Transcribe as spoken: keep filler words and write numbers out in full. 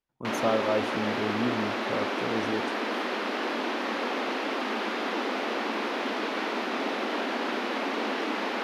und zahlreichen Reliven charakterisiert.